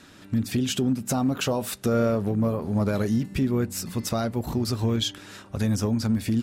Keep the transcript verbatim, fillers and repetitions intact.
Wir haben viele Stunden zusammen geschafft, äh, wo wir, wo wir dieser E P, die jetzt vor zwei Wochen rausgekommen ist, an diesen Songs haben wir viel